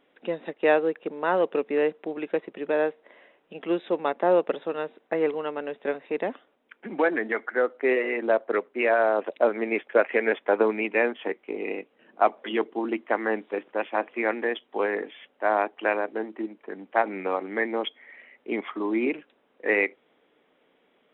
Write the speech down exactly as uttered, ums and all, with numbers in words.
que han saqueado y quemado propiedades públicas y privadas, incluso matado a personas, ¿hay alguna mano extranjera? Bueno, yo creo que la propia administración estadounidense que apoyó públicamente estas acciones, pues está claramente intentando al menos influir eh,